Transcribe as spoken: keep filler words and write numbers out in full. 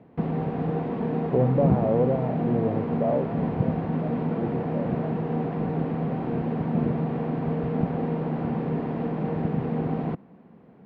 Fue embajadora de los Estados Unidos en República Dominicana.